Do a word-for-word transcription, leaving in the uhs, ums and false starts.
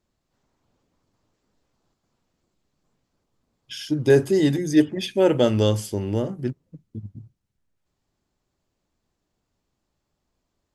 Şu D T yedi yüz yetmiş var bende aslında. Bir